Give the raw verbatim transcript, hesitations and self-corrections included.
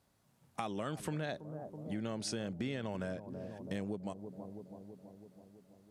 I learned from that, you know what I'm saying, being on that, and with my